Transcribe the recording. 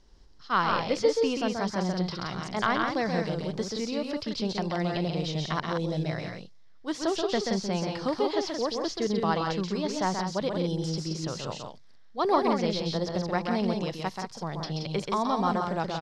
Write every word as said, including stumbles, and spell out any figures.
Hi, this is These Unprecedented Times, and I'm Claire Hogan with the Studio for Teaching and Learning Innovation at William and Mary. With social distancing, COVID has forced the student body to reassess what it means to be social. One organization that has been reckoning with the effects of quarantine is Alma Mater